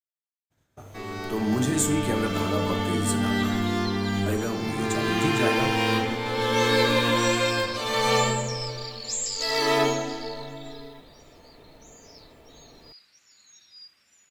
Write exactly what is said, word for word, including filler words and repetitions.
तो मुझे सुई कैमरा धागा बहुत तेजी से डालना है। आएगा वो चालू ठीक जाएगा।